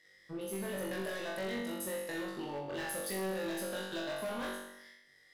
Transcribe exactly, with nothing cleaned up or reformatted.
A mis hijos les encanta ver la tele, entonces tenemos como las opciones de las otras plataformas.